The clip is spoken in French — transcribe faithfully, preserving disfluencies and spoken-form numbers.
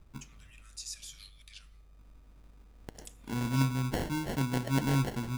deux mille vingt-six, elle se joue déjà. deux mille vingt-six, elle se joue